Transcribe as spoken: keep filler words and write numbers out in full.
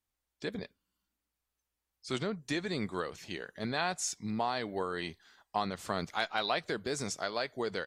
dividend. So there's no dividend growth here. And that's my worry on the front. I, I like their business. I like where they're